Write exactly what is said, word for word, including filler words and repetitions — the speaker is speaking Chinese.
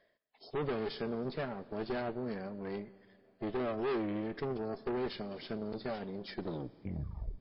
湖北神农架国家公园为一个位于中国湖北省神农架林区的